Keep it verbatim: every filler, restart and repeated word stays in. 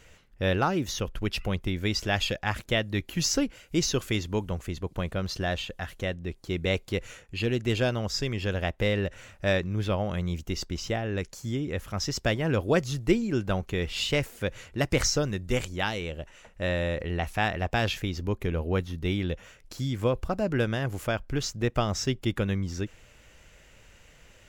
euh, live sur twitch.tv slash arcade de Q C et sur Facebook, donc facebook.com slash arcade de Québec. Je l'ai déjà annoncé, mais je le rappelle, euh, nous aurons un invité spécial qui est Francis Payan, le roi du deal, donc euh, chef, la personne derrière euh, la, fa- la page Facebook Le Roi du Deal, qui va probablement vous faire plus dépenser qu'économiser.